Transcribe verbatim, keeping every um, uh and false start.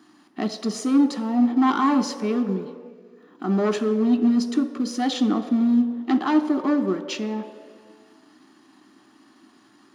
At the same time my eyes failed me. A mortal weakness took possession of me, and I fell over a chair.